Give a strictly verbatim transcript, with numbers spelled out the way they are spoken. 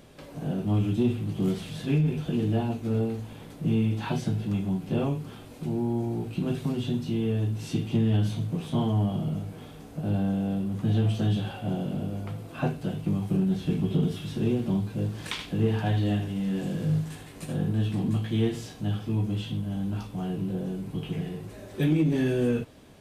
موجودين في البطولة السويسرية، تخلي اللاعب يتحسن في النيفو نتاعو، وكي ما تكونش انت ديسيبليني على مية بالمية ما تنجمش تنجح حتى كما يقولوا الناس في البطولة السويسرية. دونك هذه حاجة يعني نجمو مقياس ناخذوه باش نحكموا على البطولة هذه. أمين،